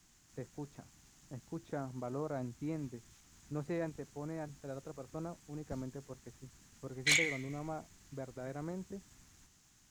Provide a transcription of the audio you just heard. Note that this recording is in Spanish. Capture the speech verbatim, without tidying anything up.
Se escucha, escucha, valora, entiende. No se antepone ante la otra persona únicamente porque sí. Porque siento que cuando uno ama verdaderamente,